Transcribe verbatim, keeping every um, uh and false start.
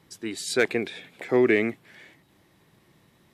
It's the second coating